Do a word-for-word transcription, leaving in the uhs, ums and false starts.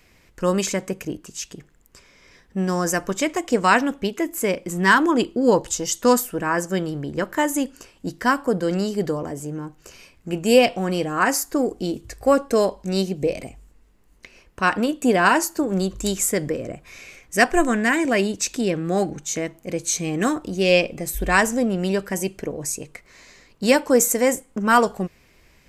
Promišljate kritički. No za početak je važno pitati se znamo li uopće što su razvojni miljokazi i kako do njih dolazimo, gdje oni rastu i tko to njih bere. Pa niti rastu, niti ih se bere. Zapravo najlaički je moguće rečeno je da su razvojni miljokazi prosjek. Iako je sve malo komplikacije,